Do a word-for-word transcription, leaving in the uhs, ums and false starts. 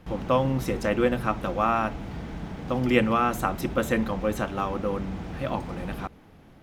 ผมต้องเสียใจด้วยนะครับแต่ว่าต้องเรียนว่า สามสิบเปอร์เซ็นต์ ของบริษัทเราโดนให้ออกหมดเลยนะครับ